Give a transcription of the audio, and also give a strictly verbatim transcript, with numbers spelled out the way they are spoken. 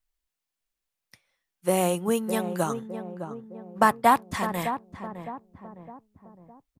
Về nguyên nhân gần Badattana.